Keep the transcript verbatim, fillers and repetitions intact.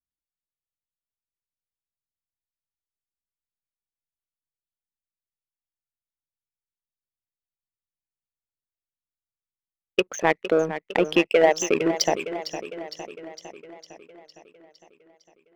Exacto, hay que quedarse y luchar.